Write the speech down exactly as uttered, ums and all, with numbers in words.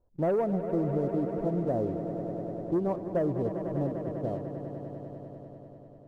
No one has been here these ten days. Do not stay here to torment yourself.